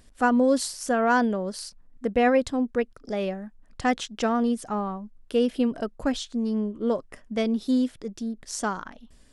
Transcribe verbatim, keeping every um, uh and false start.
Vamos Serranos, the baritone bricklayer, touched Johnny's arm, gave him a questioning look, then heaved a deep sigh.